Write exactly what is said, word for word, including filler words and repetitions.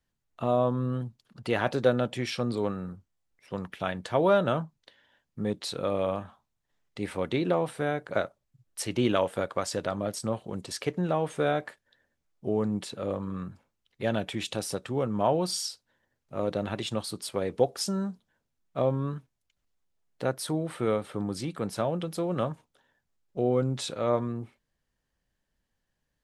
Ähm, der hatte dann natürlich schon so einen, so einen kleinen Tower, ne? Mit äh, D V D-Laufwerk, äh, C D-Laufwerk war es ja damals noch und Diskettenlaufwerk und ähm, ja, natürlich Tastatur und Maus. Äh, dann hatte ich noch so zwei Boxen ähm, dazu für, für Musik und Sound und so, ne? Und ähm,